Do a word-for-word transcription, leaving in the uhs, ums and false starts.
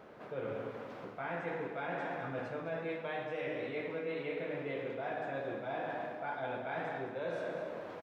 करो पांच एक पांच आम छ में पांच जाए एक वधे एक ने बे बार छ दू बार पांच दू दस